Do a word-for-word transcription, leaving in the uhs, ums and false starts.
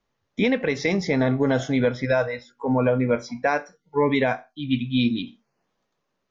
Tiene presencia en algunas universidades, como la Universitat Rovira i Virgili.